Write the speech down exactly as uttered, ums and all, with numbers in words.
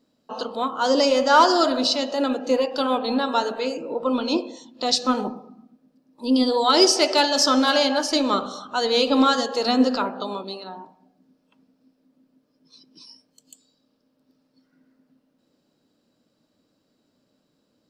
பார்த்துருப்போம். அதில் ஏதாவது ஒரு விஷயத்த நம்ம திறக்கணும் அப்படின்னு நம்ம அதை போய் ஓப்பன் பண்ணி டச் பண்ணணும். நீங்கள் இது வாய்ஸ் ரெக்கார்டில் சொன்னாலே என்ன செய்யுமா, அது வேகமாக அதை திறந்து காட்டும் அப்படிங்கிறாங்க.